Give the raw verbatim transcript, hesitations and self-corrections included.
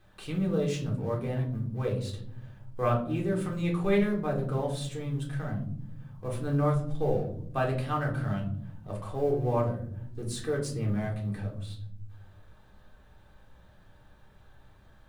accumulation of organic waste brought either from the equator by the Gulf Stream's current or from the North Pole by the countercurrent of cold water that skirts the American coast.